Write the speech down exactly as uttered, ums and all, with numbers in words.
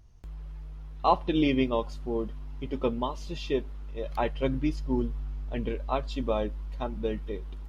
After leaving Oxford, he took a mastership at Rugby School under Archibald Campbell Tait.